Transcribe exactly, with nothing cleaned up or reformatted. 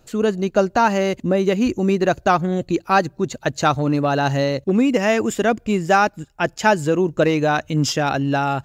सूरज निकलता है, मैं यही उम्मीद रखता हूँ कि आज कुछ अच्छा होने वाला है। उम्मीद है उस रब की ज़ात अच्छा ज़रूर करेगा इंशाअल्लाह।